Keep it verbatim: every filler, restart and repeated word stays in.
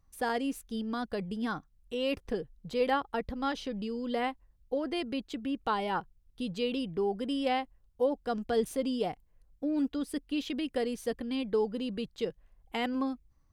सारी स्कीमां कड्ढियां एडथ जेह्ड़ा अठमां शडूयल ऐ ओह्दे बिच्च बी पाया कि जेह्ड़ी डोगरी ऐ ओह् कंपलसरी ऐ हून तुस किश बी करी सकने डोगरी बिच्च ऐम्म.